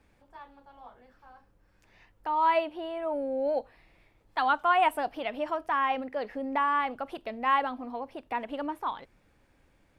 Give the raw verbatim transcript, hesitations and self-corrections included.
จันมาตลอดเลยค่ะก้อยพี่รู้แต่ว่าก้อยอย่าเสิร์ฟผิดอะพี่เข้าใจมันเกิดขึ้นได้มันก็ผิดกันได้บางคนเขาก็ผิดกันแต่พี่ก็มาสอน